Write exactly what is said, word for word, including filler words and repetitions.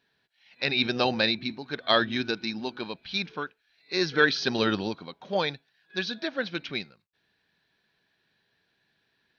And even though many people could argue that the look of a peatfort is very similar to the look of a coin, there's a difference between them.